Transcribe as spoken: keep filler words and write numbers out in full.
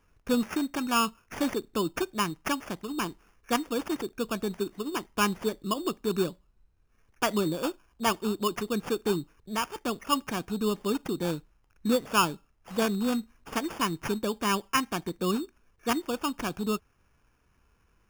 thường xuyên chăm lo xây dựng tổ chức Đảng trong sạch vững mạnh, gắn với xây dựng cơ quan đơn vị vững mạnh toàn diện, mẫu mực tiêu biểu. Tại buổi lễ, Đảng ủy Bộ Chỉ huy quân sự tỉnh đã phát động phong trào thi đua với chủ đề luyện giỏi, rèn nghiêm, sẵn sàng chiến đấu cao, an toàn tuyệt đối, gắn với phong trào thi đua